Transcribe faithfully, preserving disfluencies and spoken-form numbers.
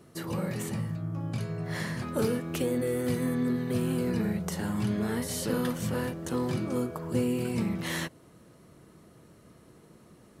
It's worth it. Looking in the mirror, tell myself I don't look weird.